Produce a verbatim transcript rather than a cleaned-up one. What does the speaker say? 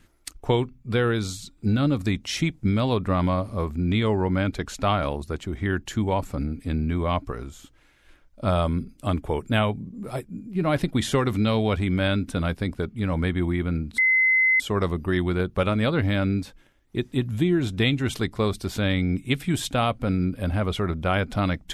Quote, there is none of the cheap melodrama of neo-romantic styles that you hear too often in new operas, um, unquote. Now, I, you know, I think we sort of know what he meant, and I think that, you know, maybe we even sort of agree with it. But on the other hand, it, it veers dangerously close to saying if you stop and, and have a sort of diatonic